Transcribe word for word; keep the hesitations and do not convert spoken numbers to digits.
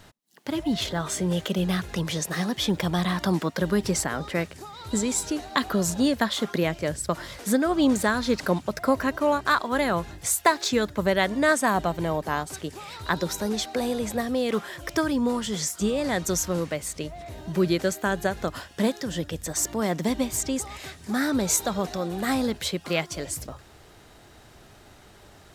Premýšľal si niekedy nad tým, že s najlepším kamarátom potrebujete soundtrack? Zisti, ako znie vaše priateľstvo s novým zážitkom od Coca-Cola a Oreo. Stačí odpovedať na zábavné otázky a dostaneš playlist na mieru, ktorý môžeš zdieľať so svojou bestie. Bude to stáť za to, pretože keď sa spoja dve besties, máme z tohoto najlepšie priateľstvo.